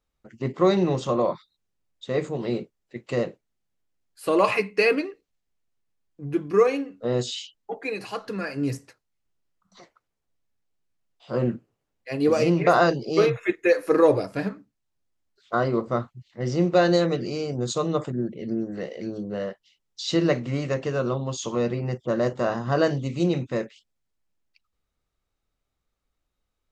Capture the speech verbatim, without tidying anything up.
دي بروين وصلاح، شايفهم ايه في الكام؟ صلاح الثامن، دي بروين ماشي. ممكن يتحط مع انيستا. حلو. يعني يبقى عايزين انيستا بقى ايه؟ بروين في الت... في الرابع، فاهم؟ ايوه فاهم. عايزين بقى نعمل ايه، نصنف ال ال ال الشله الجديده كده اللي هم الصغيرين الثلاثه، هالاند فيني مبابي.